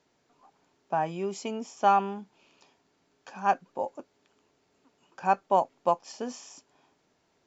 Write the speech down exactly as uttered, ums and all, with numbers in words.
by using some cardboard cardboard boxes